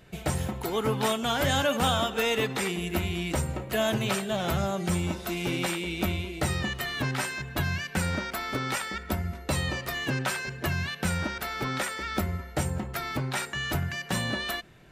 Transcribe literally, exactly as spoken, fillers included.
করব না আর ভাবের পিরিত টানিলাম মিতি